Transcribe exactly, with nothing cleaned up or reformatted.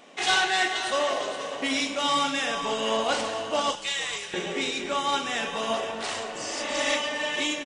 بیگانه بود با غیر بیگانه بود